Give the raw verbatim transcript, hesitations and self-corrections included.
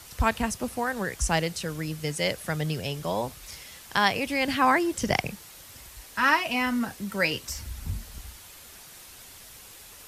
podcast before, and we're excited to revisit from a new angle. Uh, Adrienne, how are you today? I am great.